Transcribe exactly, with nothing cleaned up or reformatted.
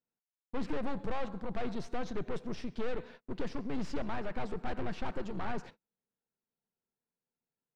Depois que levou o pródigo para um país distante, depois para o chiqueiro, porque achou que merecia mais, a casa do pai estava chata demais.